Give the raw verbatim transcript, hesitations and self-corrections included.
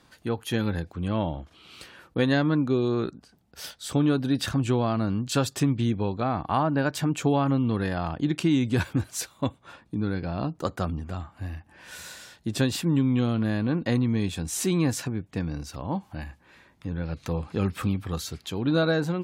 역주행을 했군요. 왜냐하면 그 소녀들이 참 좋아하는 저스틴 비버가 아 내가 참 좋아하는 노래야 이렇게 얘기하면서 이 노래가 떴답니다. 네. 이천십육 년에는 애니메이션 싱에 삽입되면서 네. 이 노래가 또 열풍이 불었었죠. 우리나라에서는